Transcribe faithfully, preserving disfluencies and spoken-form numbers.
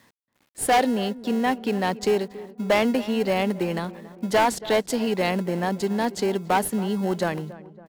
Sir ਨੇ ਕਿੰਨਾ ਕਿੰਨਾ ਚਿਰ ਬੈਂਡ ਹੀ ਰਹਿਣ ਦੇਣਾ ਜਾਂ ਸਟ੍ਰੈਚ ਹੀ ਰਹਿਣ ਦੇਣਾ, ਜਿੰਨਾ ਚਿਰ ਬੱਸ ਨਹੀਂ ਹੋ ਜਾਣੀ।